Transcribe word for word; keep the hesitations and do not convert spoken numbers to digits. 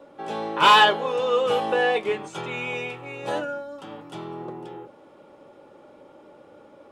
I would beg and steal